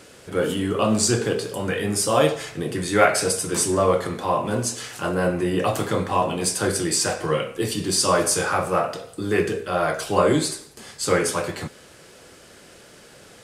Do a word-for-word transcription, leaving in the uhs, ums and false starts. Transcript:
But you unzip it on the inside and it gives you access to this lower compartment, and then the upper compartment is totally separate if you decide to have that lid uh, closed. So it's like a